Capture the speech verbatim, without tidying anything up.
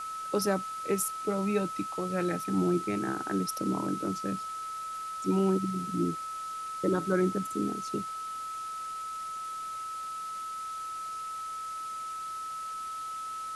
o sea, es probiótico, o sea, le hace muy bien a- al estómago, entonces es muy, muy bueno de la flora intestinal, sí.